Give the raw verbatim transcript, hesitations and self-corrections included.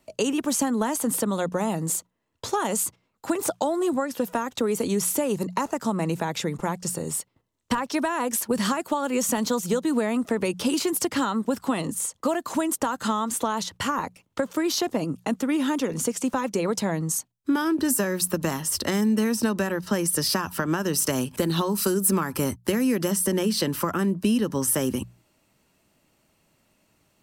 eighty percent less than similar brands. Plus, Quince only works with factories that use safe and ethical manufacturing practices. Pack your bags with high-quality essentials you'll be wearing for vacations to come with Quince. Go to quince.com slash pack for free shipping and three sixty-five day returns. Mom deserves the best, and there's no better place to shop for Mother's Day than Whole Foods Market. They're your destination for unbeatable savings.